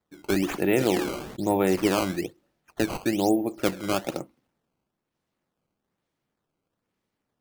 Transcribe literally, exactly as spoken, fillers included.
Полис Ревел, Новая Зеландия, в качестве нового координатора.